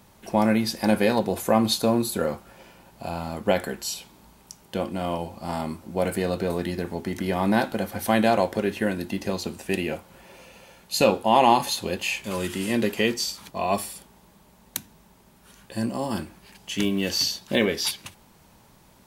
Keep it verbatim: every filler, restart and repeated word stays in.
quantities and available from Stones Throw uh, records. Don't know um, what availability there will be beyond that, but if I find out, I'll put it here in the details of the video. So, on-off switch, L E D indicates off and on. Genius. Anyways,